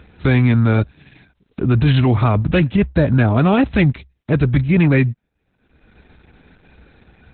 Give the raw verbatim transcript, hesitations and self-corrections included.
thing and the the digital hub. They get that now, and I think at the beginning they